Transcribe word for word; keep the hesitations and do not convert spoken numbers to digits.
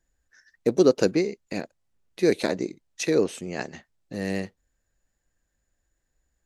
E bu da tabii e, diyor ki hadi şey olsun yani. E,